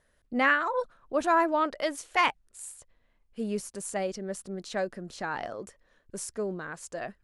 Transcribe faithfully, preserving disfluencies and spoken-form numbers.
Now, what I want is facts, he used to say to Mister Machocomchild, the schoolmaster.